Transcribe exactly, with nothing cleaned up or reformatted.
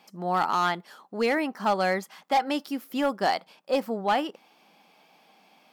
more on wearing colors that make you feel good. If white